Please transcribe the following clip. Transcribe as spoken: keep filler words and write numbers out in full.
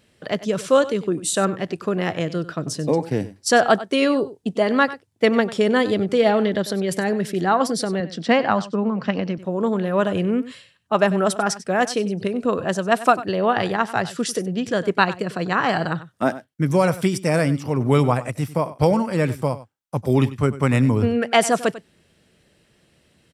at de har fået det ry, som at det kun er added content. Okay. Så, og det er jo i Danmark, dem man kender, jamen det er jo netop, som jeg snakkede med Fie Laursen, som er totalt afsprunget omkring, at det er porno, hun laver derinde, og hvad hun også bare skal gøre at tjene sine penge på. Altså, hvad folk laver, er jeg faktisk fuldstændig ligeglad. Det er bare ikke derfor, jeg er der. Nej. Men hvor er der flest er der inde, tror du, worldwide? Er det for porno, eller er det for at bruge det på, på en anden måde? Mm, altså, for